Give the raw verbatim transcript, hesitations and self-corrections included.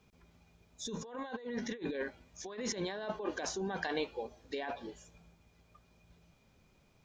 Su forma Devil Trigger fue diseñada por Kazuma Kaneko de Atlus.